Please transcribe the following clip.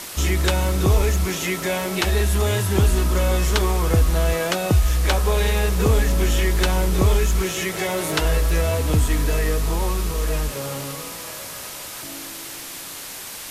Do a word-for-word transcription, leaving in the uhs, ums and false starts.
Бжигам дождь, бжигам, еле свой слезы прошу, родная. Капает дождь, бжигам, дождь, бжигам, знай ты одно, всегда я буду рядом.